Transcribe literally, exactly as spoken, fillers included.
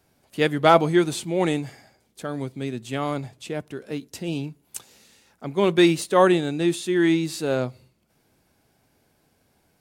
If you have your Bible here this morning, turn with me to John chapter eighteen. I'm going to be starting a new series uh,